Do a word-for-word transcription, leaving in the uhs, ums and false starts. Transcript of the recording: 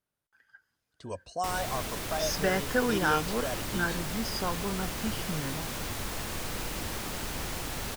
Cvete u javor, naredi sobo na pihnjeno.